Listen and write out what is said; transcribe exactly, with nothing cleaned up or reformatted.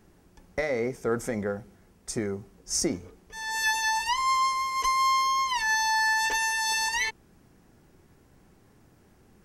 A, third finger, to C.